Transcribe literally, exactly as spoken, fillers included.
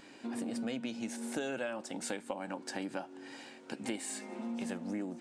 I think it's maybe his third outing so far in Octava, but this is a real